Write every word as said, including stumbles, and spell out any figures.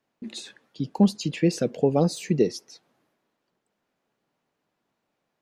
qui constituait sa province sud-est.